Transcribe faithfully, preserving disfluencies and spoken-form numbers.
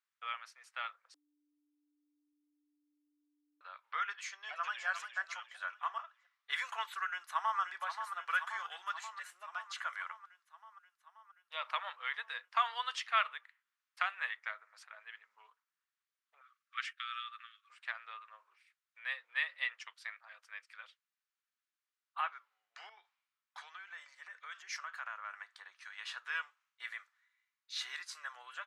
vermesini isterdim mesela. Böyle düşündüğüm zaman gerçekten çok güzel ama evin kontrolünü tamamen bir başkasına bırakıyor olma düşüncesinden ben çıkamıyorum. Ya tamam öyle de tamam onu çıkardık. Sen ne eklerdin mesela, ne bileyim bu başkaları adına olur, kendi adına olur. Ne ne en çok senin hayatını etkiler? Abi bu konuyla ilgili önce şuna karar vermek gerekiyor. Yaşadığım evim şehir içinde mi olacak